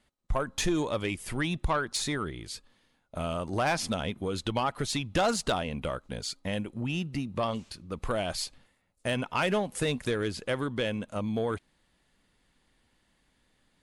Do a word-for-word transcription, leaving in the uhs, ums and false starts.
part two of a three-part series. Uh, last night was Democracy Does Die in Darkness, and we debunked the press. And I don't think there has ever been a more